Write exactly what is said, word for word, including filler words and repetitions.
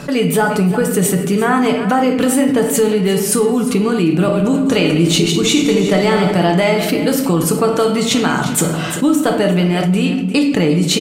Ha realizzato in queste settimane varie presentazioni del suo ultimo libro V tredici, uscito in italiano per Adelphi lo scorso quattordici marzo. Busta per venerdì il tredici